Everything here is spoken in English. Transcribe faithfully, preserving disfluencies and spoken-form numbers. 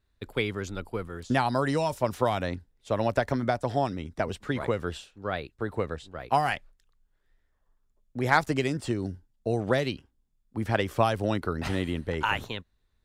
the quavers and the quivers. Now, I'm already off on Friday, so I don't want that coming back to haunt me. That was pre-quivers. Right. right. Pre-quivers. Right. All right. We have to get into already. We've had a five oinker in Canadian bacon. I can't